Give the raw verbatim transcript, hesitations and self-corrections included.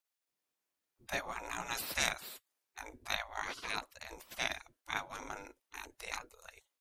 They were known as Sith, and they were held in fear by women and the elderly.